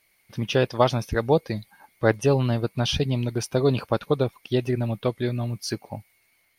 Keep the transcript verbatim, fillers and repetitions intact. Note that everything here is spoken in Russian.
отмечает важность работы, проделанной в отношении многосторонних подходов к ядерному топливному циклу.